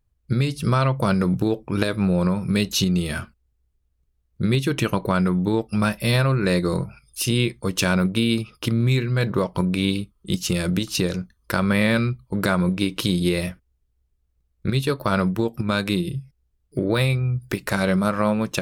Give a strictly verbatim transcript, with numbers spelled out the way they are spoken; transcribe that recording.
Mic maro kwano buk leb munu me cinia. Mic otiko kwano buk ma en olego ci ocanogi ki mil me dwokogi i ceng abicel ka ma en ogamogi ki iye. Mic okwano buk magi weng pi kare ma romo